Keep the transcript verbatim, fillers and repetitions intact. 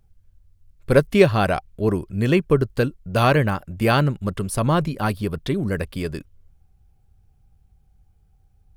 பிரத்யஹாரா ஒரு நிலைப்படுத்தல், தாரணா, தியானம் மற்றும் சமாதி ஆகியவற்றை உள்ளடக்கியது.